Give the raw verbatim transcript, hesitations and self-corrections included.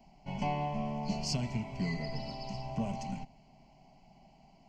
സായികൾക്ക് പ്രാർത്ഥന.